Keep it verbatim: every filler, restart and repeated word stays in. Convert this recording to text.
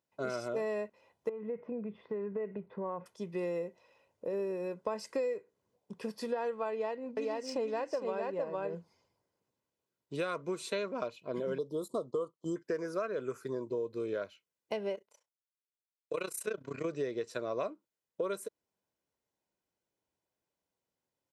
Hı hı. İşte, devletin güçleri de bir tuhaf gibi. Eee, başka kötüler var. Yani bir Yani bir şeyler de var şeyler de var. yani. Ya bu şey var. Hani öyle diyorsun da dört büyük deniz var ya Luffy'nin doğduğu yer. Evet. Orası Blue diye geçen alan. Orası